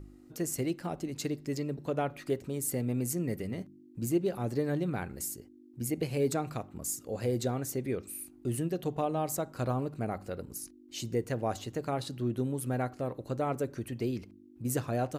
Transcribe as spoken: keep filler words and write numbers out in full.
Seri katil içeriklerini bu kadar tüketmeyi sevmemizin nedeni bize bir adrenalin vermesi, bize bir heyecan katması. O heyecanı seviyoruz. Özünde toparlarsak karanlık meraklarımız, şiddete, vahşete karşı duyduğumuz meraklar o kadar da kötü değil. Bizi hayata